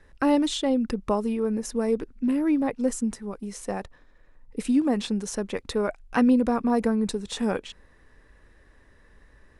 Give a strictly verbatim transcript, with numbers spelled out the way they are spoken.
I am ashamed to bother you in this way, but Mary might listen to what you said. If you mentioned the subject to her, I mean about my going into the church,